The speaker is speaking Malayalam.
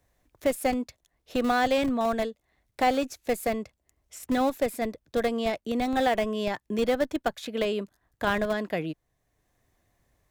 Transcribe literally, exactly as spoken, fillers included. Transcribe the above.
Pheasant, Himalayan Monal, kalij pheasant, snow pheasant തുടങ്ങിയ ഇനങ്ങളടങ്ങിയ നിരവധി പക്ഷികളെയും കാണുവാൻ കഴിയും.